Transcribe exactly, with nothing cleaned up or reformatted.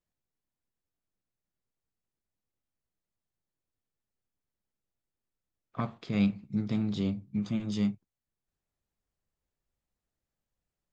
Ok, entendi, entendi.